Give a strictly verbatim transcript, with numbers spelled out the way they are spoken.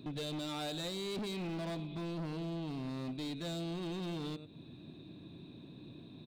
دم عليهم ربهم بذنب